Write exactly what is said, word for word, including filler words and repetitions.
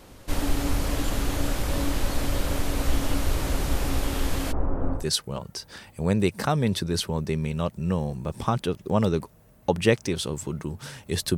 This world, and when they come into this world, they may not know, but part of one of the objectives of Voodoo is to